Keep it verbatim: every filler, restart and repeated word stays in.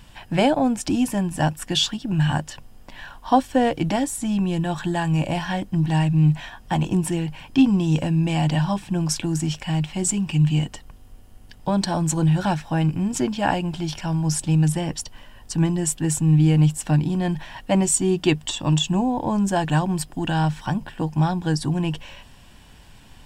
Wer uns diesen Satz geschrieben hat: Hoffe, dass sie mir noch lange erhalten bleiben, eine Insel, die nie im Meer der Hoffnungslosigkeit versinken wird. Unter unseren Hörerfreunden sind ja eigentlich kaum Muslime selbst. Zumindest wissen wir nichts von ihnen, wenn es sie gibt, und nur unser Glaubensbruder Frank Lokman Bresonik